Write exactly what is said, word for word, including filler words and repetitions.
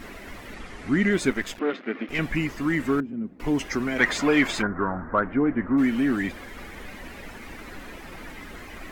Readers have expressed that the M P three version of Post-Traumatic Slave Syndrome by Joy DeGruy Leary